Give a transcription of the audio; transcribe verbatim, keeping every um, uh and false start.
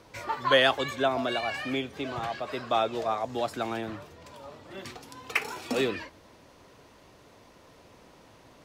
Beacods lang ang malakas. Milk tea mga kapatid, bago kakabukas lang ngayon. Ayun.